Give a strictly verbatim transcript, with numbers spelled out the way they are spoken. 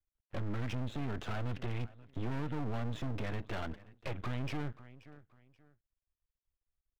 Emergency or time of day, you're the ones who get it done. At Grainger,